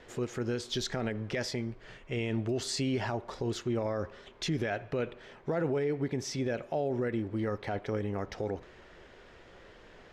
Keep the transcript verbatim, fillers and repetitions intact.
foot for this, just kind of guessing, and we'll see how close we are to that. But right away, we can see that already we are calculating our total.